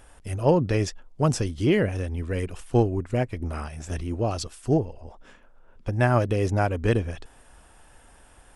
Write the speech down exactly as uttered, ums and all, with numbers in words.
In old days, once a year at any rate, a fool would recognize that he was a fool. But nowadays, not a bit of it.